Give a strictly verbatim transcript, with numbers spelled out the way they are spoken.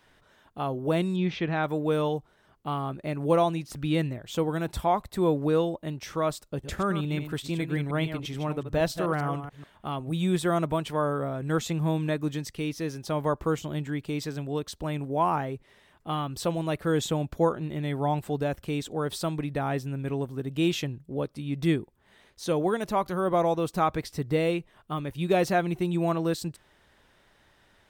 uh, when you should have a will, um, and what all needs to be in there. So we're going to talk to a will and trust attorney named Christina Green Rankin. She's one of the best around. Um, we use her on a bunch of our uh, nursing home negligence cases and some of our personal injury cases, and we'll explain why um, someone like her is so important in a wrongful death case, or if somebody dies in the middle of litigation, what do you do? So we're going to talk to her about all those topics today. Um, if you guys have anything you want to listen to,